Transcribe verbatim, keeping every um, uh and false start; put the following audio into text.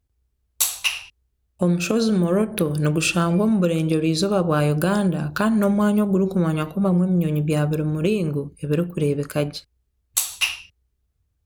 Omushozi Moroto nigushangwa omu burengyereizoba bwa Uganda kandi n'omwanya ogurikumanywa kubamu ebinyonyi bya buri muringo ebirikureebeka gye.